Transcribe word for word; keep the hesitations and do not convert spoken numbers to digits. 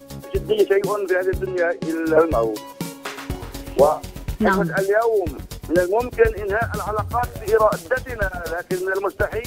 جدي شيء في هذه الدنيا إلا الموت. وأجل اليوم من الممكن إنهاء العلاقات بإرادتنا، لكن من المستحيل